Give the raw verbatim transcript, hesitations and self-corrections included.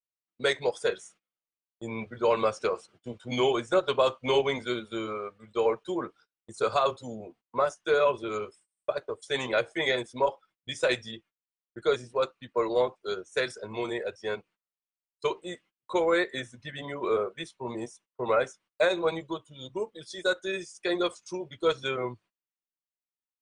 make more sales in Builderall Masters. To, to know, it's not about knowing the, the Builderall tool, it's how to master the fact of selling. I think it's more this idea, because it's what people want, uh, sales and money at the end. So it, Corey is giving you uh, this promise, promise, and when you go to the group, you see that it's kind of true, because the